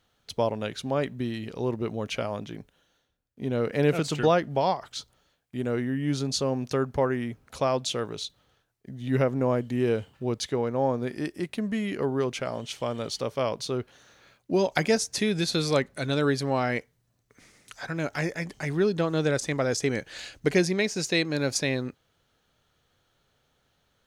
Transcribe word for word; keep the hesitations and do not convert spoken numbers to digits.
bottlenecks might be a little bit more challenging, you know, and if That's it's a true. black box, you know, you're using some third party cloud service, you have no idea what's going on. It, it can be a real challenge to find that stuff out. So, well, I guess too, this is like another reason why, I don't know. I, I, I really don't know that I stand by that statement, because he makes the statement of saying,